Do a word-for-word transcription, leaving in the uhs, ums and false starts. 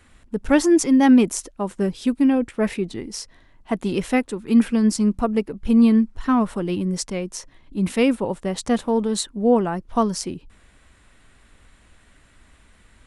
The presence in their midst of the Huguenot refugees had the effect of influencing public opinion powerfully in the States in favor of their stadholders' warlike policy.